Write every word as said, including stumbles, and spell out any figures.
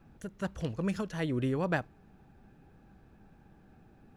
แต่ผมก็ไม่เข้าใจอยู่ดีว่าแบบ